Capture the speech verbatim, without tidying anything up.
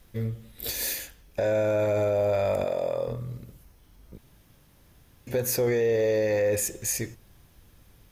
Mhm. Eh, penso che sì, sì,